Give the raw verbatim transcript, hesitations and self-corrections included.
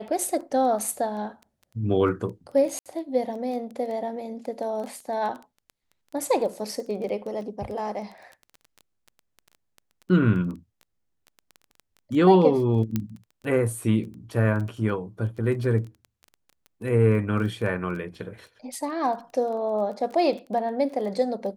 Questa è tosta. Molto. Questa è veramente, veramente tosta. Ma sai che forse ti direi quella di parlare? Mm, Sai che... io, eh sì, cioè anch'io, perché leggere, eh, non riuscirei a non leggere. Esatto. Cioè, poi banalmente leggendo puoi